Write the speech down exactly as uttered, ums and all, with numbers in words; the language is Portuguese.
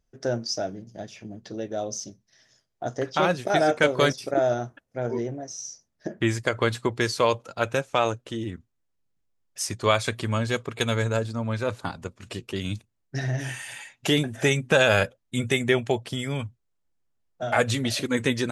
tanto, sabe? Acho muito legal, assim. Até tinha Ah, que de parar, física talvez, quântica. pra, pra ver, mas. Física quântica, o pessoal até fala que se tu acha que manja é porque na verdade não manja nada, porque quem, quem tenta entender um pouquinho Ah, admite que não entende